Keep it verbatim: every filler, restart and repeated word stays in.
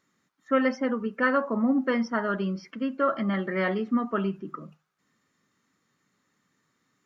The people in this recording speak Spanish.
Suele ser ubicado como un pensador inscrito en el realismo político.